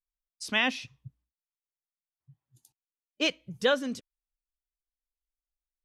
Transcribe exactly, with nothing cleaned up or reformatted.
Smash. It doesn't